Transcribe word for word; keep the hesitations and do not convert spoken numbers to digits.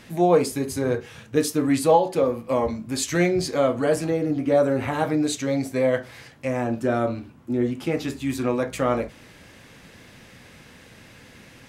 voice that's a that's the result of um, the strings uh, resonating together and having the strings there, and um, you know, you can't just use an electronic